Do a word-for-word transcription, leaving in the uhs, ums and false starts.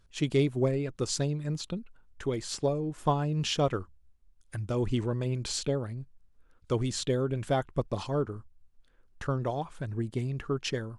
She gave way at the same instant to a slow, fine shudder, and though he remained staring, though he stared in fact but the harder, turned off and regained her chair.